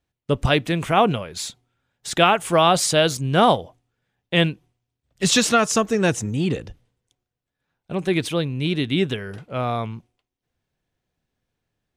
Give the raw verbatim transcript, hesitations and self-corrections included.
the piped-in crowd noise. Scott Frost says no. And it's just not something that's needed. I don't think it's really needed either. Um,